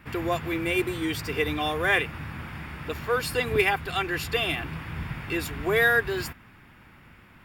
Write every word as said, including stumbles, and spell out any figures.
to what we may be used to hitting already. The first thing we have to understand is where does